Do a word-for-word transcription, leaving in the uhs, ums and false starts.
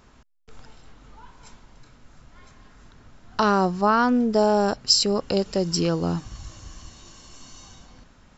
а ванда все это дело